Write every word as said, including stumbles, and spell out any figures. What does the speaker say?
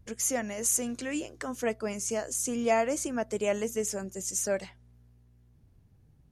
Las construcciones se incluyen con frecuencia sillares y materiales de su antecesora.